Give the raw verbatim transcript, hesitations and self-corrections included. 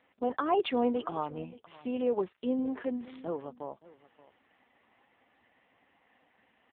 When I joined the Army, Celia was inconsolable.